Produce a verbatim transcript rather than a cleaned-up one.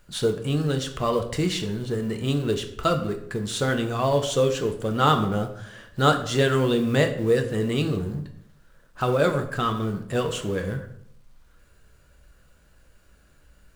of English politicians and the English public concerning all social phenomena not generally met with in England, however common elsewhere.